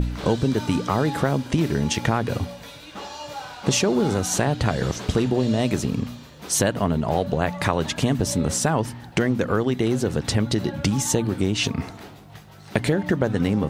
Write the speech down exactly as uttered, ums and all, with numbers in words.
opened at the Ari Crowd Theater in Chicago. The show was a satire of Playboy magazine, set on an all-black college campus in the South during the early days of attempted desegregation. A character by the name of